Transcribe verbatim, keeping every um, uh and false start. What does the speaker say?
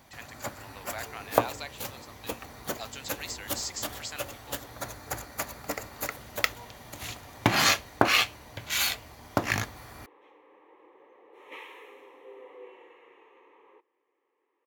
tend to come from a low background. And I was actually doing something, I was doing some research, sixty percent of people